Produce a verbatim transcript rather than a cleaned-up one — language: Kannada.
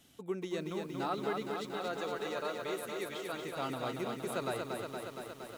ಗುಂಡಿಯನ್ನು ನಾಲ್ವಡಿ ಕೃಷ್ಣರಾಜ ಒಡೆಯರ ಬೇಸಿಗೆ ವಿಶ್ರಾಂತಿ ತಾಣವಾಗಿ ರೂಪಿಸಲಾಯಿತು.